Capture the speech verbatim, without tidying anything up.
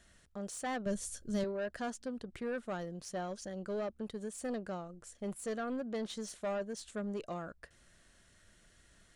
On Sabbaths they were accustomed to purify themselves and go up into the synagogues and sit on the benches farthest from the ark.